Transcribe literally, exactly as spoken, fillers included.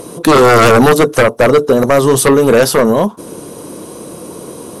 que debemos de tratar de tener más de un solo ingreso, ¿no?